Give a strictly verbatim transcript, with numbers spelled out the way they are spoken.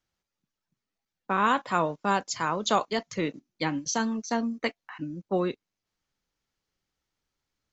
把頭髮炒作一團，人生真的很灰